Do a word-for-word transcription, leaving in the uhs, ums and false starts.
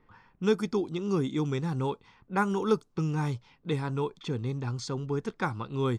nơi quy tụ những người yêu mến Hà Nội, đang nỗ lực từng ngày để Hà Nội trở nên đáng sống với tất cả mọi người.